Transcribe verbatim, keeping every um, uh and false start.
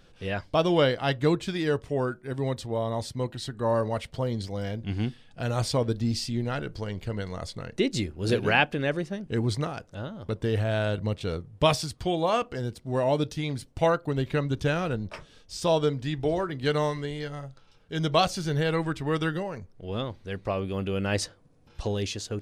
Yeah. By the way, I go to the airport every once in a while, and I'll smoke a cigar and watch planes land. Mm-hmm. And I saw the D C United plane come in last night. Did you? Was they it did. wrapped in everything? It was not. Oh. But they had a bunch of buses pull up, and it's where all the teams park when they come to town, and saw them deboard and get on the uh, in the buses and head over to where they're going. Well, they're probably going to a nice, palatial hotel.